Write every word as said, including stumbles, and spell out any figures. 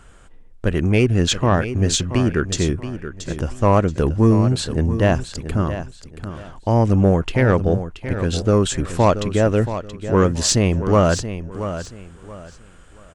But it made his heart miss a beat or two at the thought of the wounds and death to come, all the more terrible because those who fought together were of the same blood.